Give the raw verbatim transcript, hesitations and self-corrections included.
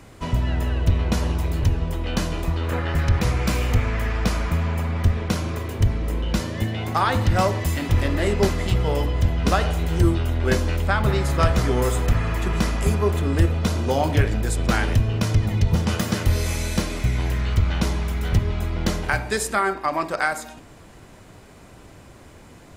I help and enable people like you with families like yours to be able to live longer in this planet. At this time, I want to ask you,